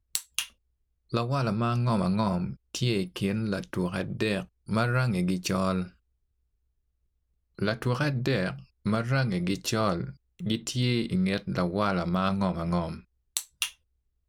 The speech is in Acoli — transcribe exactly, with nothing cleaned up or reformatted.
Lawala ma angom angom tye i kin latuke adek ma rangigi col. Latuke adek ma rangigi col gitye i nget lawala ma angom angom.